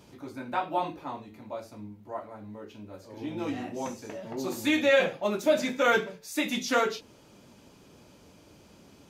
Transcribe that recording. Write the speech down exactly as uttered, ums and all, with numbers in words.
Because then that one pound you can buy some Brightline merchandise because oh, you know yes. you want it. Oh. So see you there on the twenty-third, City Church.